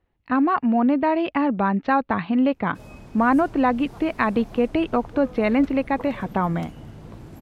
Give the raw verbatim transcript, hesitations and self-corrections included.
ᱟᱢᱟᱜ ᱢᱚᱱᱮ ᱫᱟᱲᱮ ᱟᱨ ᱵᱟᱧᱪᱟᱣ ᱛᱟᱦᱮᱱ ᱞᱮᱠᱟ ᱢᱟᱱᱚᱛ ᱞᱟᱹᱜᱤᱫ ᱛᱮ ᱟᱹᱰᱤ ᱠᱮᱴᱮᱡ ᱚᱠᱛᱚ ᱪᱮᱞᱮᱧᱡᱽ ᱞᱮᱠᱟᱛᱮ ᱦᱟᱛᱟᱣ ᱢᱮ ᱾